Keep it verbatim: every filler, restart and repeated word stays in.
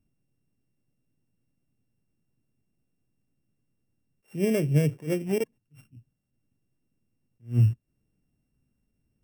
Sim, mas é escolha boa. Hum.